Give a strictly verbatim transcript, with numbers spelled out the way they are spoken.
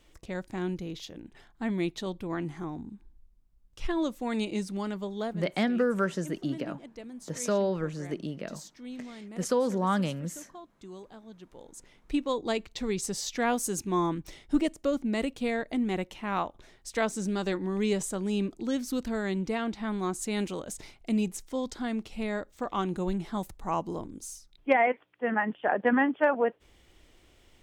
Care Foundation. I'm Rachel Dornhelm. California is one of eleven The ember versus the ego. The soul versus the ego. The soul's longings. So-called dual eligibles. People like Teresa Strauss's mom, who gets both Medicare and Medi-Cal. Strauss's mother, Maria Salim, lives with her in downtown Los Angeles and needs full-time care for ongoing health problems. Yeah, it's dementia. Dementia with